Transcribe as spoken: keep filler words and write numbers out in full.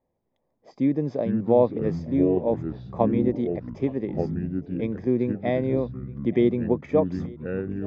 Students are involved in a slew of community activities, including annual debating workshops,